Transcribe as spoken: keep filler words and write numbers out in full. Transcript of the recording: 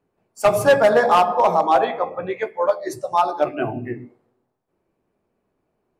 सबसे पहले आपको हमारी कंपनी के प्रोडक्ट इस्तेमाल करने होंगे।